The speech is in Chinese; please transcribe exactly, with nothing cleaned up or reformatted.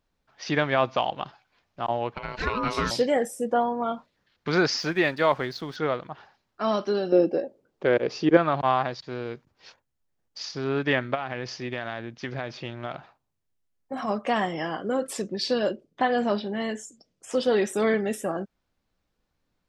熄灯比较早嘛，然后我你是十点熄灯吗？不是，十点就要回宿舍了嘛。哦，对对对对对，熄灯的话还是十点半还是十一点来着，记不太清了。那好赶呀，那岂不是半个小时内宿舍里所有人没洗完？